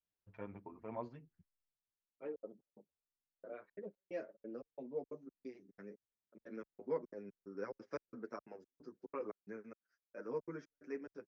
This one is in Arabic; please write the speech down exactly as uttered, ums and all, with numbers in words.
الكلام ده كله، فاهم قصدي؟ ايوه. آه، حاجه ثانيه ان هو الموضوع برضه إيه، يعني ان الموضوع من اللي هو الفشل بتاع منظومه الكوره اللي عندنا، اللي هو كل شويه تلاقي مثلا